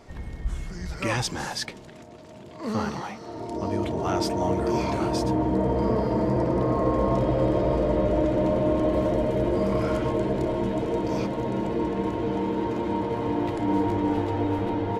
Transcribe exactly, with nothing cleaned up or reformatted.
Gas mask. Finally. I'll be able to last longer in the dust.